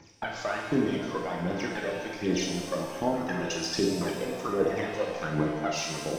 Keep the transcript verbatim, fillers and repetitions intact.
I frankly need for biometric identification from home images taken by infrared handheld camera questionable.